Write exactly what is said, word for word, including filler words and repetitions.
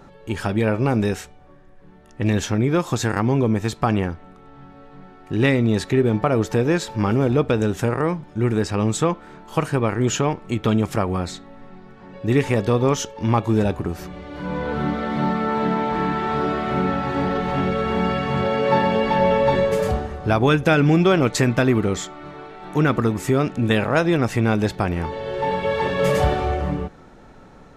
y Javier Hernández. En el sonido, José Ramón Gómez España. Leen y escriben para ustedes Manuel López del Cerro, Lourdes Alonso, Jorge Barriuso y Toño Fraguas. Dirige a todos Macu de la Cruz. La vuelta al mundo en ochenta libros. Una producción de Radio Nacional de España.